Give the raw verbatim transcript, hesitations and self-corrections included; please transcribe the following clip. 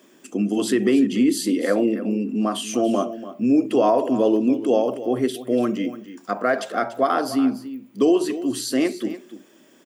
Como você bem disse, é um, um, uma soma muito alta, um valor muito alto, corresponde a, prática, a quase doze por cento